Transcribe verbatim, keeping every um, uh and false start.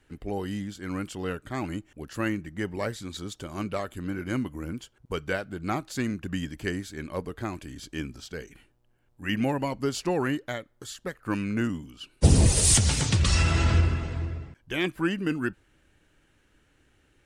Employees in Rensselaer County were trained to give licenses to undocumented immigrants, but that did not seem to be the case in other counties in the state. Read more about this story at Spectrum News. Dan Friedman reported.